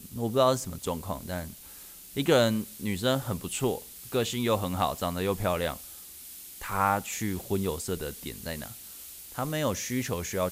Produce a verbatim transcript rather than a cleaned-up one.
我不知道是什么状况，但一个人女生很不错，个性又很好，长得又漂亮，她去婚有色的点在哪？她没有需求需要